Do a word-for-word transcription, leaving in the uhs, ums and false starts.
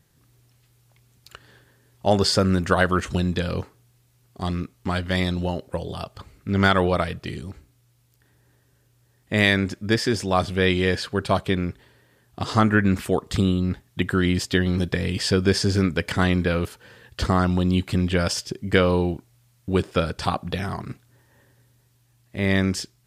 all of a sudden the driver's window on my van won't roll up, no matter what I do. And this is Las Vegas. We're talking one hundred fourteen degrees during the day. So this isn't the kind of time when you can just go with the top down. And